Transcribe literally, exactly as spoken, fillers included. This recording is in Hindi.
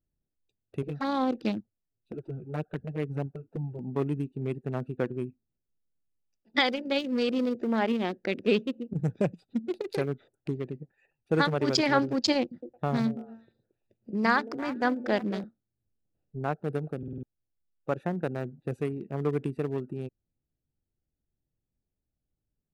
ठीक है। हाँ और क्या। चलो तो नाक कटने का एग्जांपल तुम ब- बोली थी कि मेरी तो नाक ही कट गई। अरे नहीं, मेरी नहीं, तुम्हारी नाक कट गई। चलो ठीक है, ठीक है। चलो हम तुम्हारी बारी, पूछे हम तुम्हारी बारी। पूछे। हाँ हाँ। हाँ। नाक में दम करना। नाक में दम करना, परेशान करना, जैसे ही हम लोग की टीचर बोलती हैं।